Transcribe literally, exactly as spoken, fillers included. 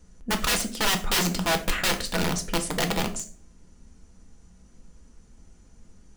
The prosecutor positively pounced on this piece of evidence.